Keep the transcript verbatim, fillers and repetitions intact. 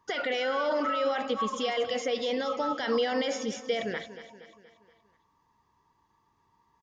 Se creó un río artificial que se llenó con camiones cisterna.